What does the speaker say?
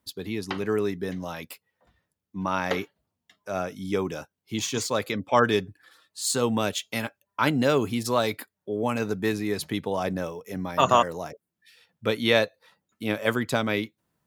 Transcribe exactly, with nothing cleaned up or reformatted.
but he has literally been like my uh, Yoda. He's just like imparted so much. And I know he's like one of the busiest people I know in my uh-huh. entire life. But yet, you know, every time I